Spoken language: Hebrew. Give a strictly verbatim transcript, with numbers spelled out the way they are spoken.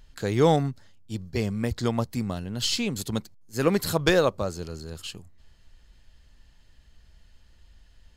כיום היא באמת לא מתאימה לנשים. זאת אומרת, זה לא מתחבר הפאזל הזה איכשהו.